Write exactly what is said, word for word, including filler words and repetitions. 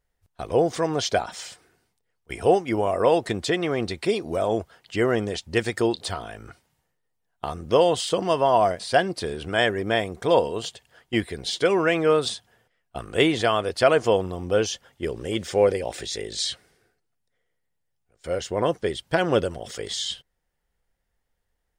Hello from the staff. We hope you are all continuing to keep well during this difficult time. And though some of our centres may remain closed, you can still ring us, and these are the telephone numbers you'll need for the offices. The first one up is Penwortham office.